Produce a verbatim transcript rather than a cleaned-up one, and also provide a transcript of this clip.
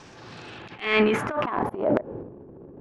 and you still can't see it.